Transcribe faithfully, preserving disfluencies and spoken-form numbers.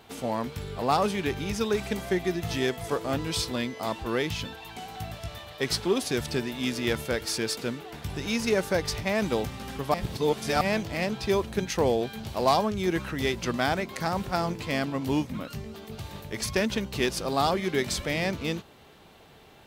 platform allows you to easily configure the jib for undersling operation. Exclusive to the EasyFX system, the EasyFX handle provides floor and, and tilt control, allowing you to create dramatic compound camera movement. Extension kits allow you to expand in